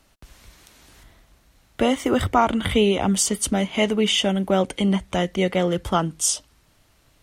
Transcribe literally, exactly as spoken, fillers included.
Beth yw eich barn chi am sut mae heddweision yn gweld unedau diogelu plant?